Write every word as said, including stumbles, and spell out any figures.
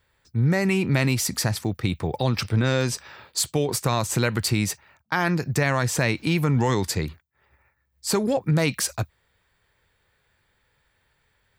Many, many successful people, entrepreneurs, sports stars, celebrities, and, dare I say, even royalty. So what makes a